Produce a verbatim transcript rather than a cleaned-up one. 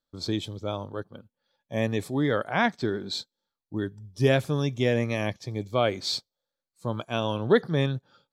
conversation with Alan Rickman. And if we are actors, we're definitely getting acting advice from Alan Rickman,